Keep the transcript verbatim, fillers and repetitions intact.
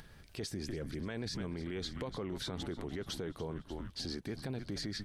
Και στις διαβημένες συνομιλίες που ακολούθησαν στο Υπουργείο Εξωτερικών συζητήθηκαν επίσης